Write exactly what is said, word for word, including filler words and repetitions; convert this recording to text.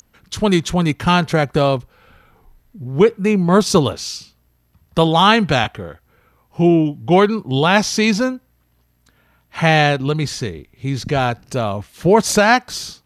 twenty twenty contract of Whitney Mercilus, the linebacker, who Gordon last season had, let me see, he's got uh, four sacks,